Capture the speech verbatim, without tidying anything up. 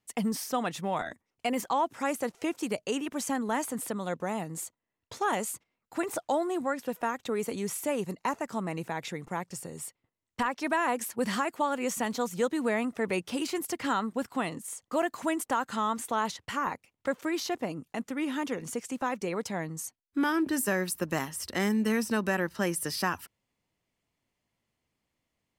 and so much more. And is all priced at fifty to eighty percent less than similar brands. Plus, Quince only works with factories that use safe and ethical manufacturing practices. Pack your bags with high-quality essentials you'll be wearing for vacations to come with Quince. Go to quince.com slash pack for free shipping and three sixty-five day returns. Mom deserves the best, and there's no better place to shop.